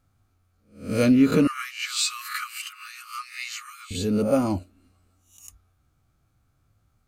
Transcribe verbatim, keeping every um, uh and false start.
Then you can arrange yourself comfortably among these robes in the bow.